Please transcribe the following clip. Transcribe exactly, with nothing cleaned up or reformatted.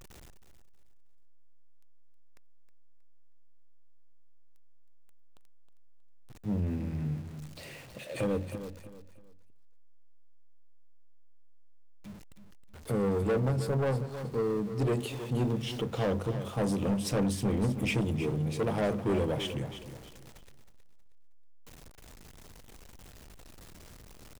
Hmm. Evet, evet, evet. Ee, ya ben sabah e, direkt yedi buçukta kalkıp hazırlanıp servisime binip işe gidiyorum mesela. Hayat böyle başlıyor.